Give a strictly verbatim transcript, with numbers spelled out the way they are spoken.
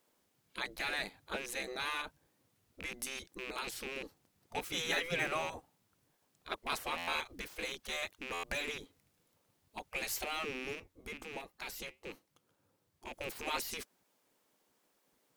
Anjale anzenga bedi mlangsung kofi yayuilelo akpaswama befleike nobeli oklestra nu bedu mangkasiku kokonfluasif